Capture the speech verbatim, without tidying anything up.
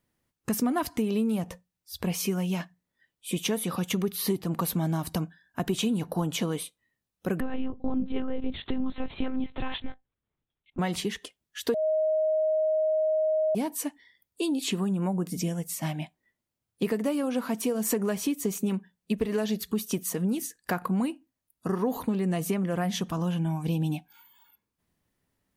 «Космонавт ты или нет?» – спросила я. «Сейчас я хочу быть сытым космонавтом, а печенье кончилось», – проговорил он, делая вид, что ему совсем не страшно. Мальчишки, что боятся и ничего не могут сделать сами. И когда я уже хотела согласиться с ним и предложить спуститься вниз, как мы рухнули на землю раньше положенного времени.